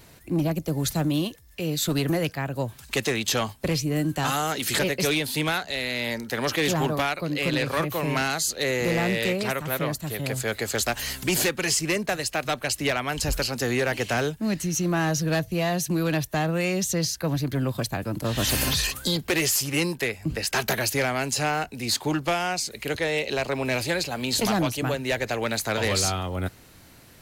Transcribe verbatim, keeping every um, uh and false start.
Mira que te gusta a mí eh, subirme de cargo. ¿Qué te he dicho? Presidenta. Ah, y fíjate eh, que es... hoy encima eh, tenemos que disculpar claro, con, el con error el con más... Eh, delante, claro, claro, feo, qué, feo. qué feo, qué feo está. Vicepresidenta de Startup Castilla-La Mancha, Esther Sánchez Villora, ¿qué tal? Muchísimas gracias, muy buenas tardes. Es como siempre un lujo estar con todos vosotros. Y presidente de Startup Castilla-La Mancha, disculpas, creo que la remuneración es la misma. Es la Joaquín, misma. Buen día, ¿qué tal? Buenas tardes. Hola, buenas